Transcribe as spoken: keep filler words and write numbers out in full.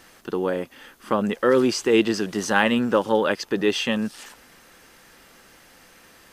the way. From the early stages of designing the whole expedition